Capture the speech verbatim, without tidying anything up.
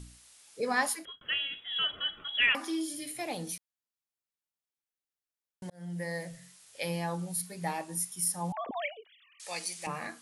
Eu acho que diferente. Manda é, alguns cuidados que só um pode dar.